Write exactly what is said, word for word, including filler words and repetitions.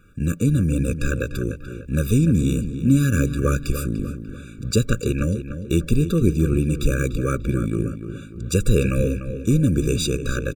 na ena mĩena ĩtandatũ na thĩinĩ nĩ ya rangi wa kĩbuu. Njata ĩno ĩkĩrĩtwo gĩthiũrũrĩ-inĩ kĩa rangi wa mbirũirũ. Njata ĩno ĩna mĩthece ĩtandatũ.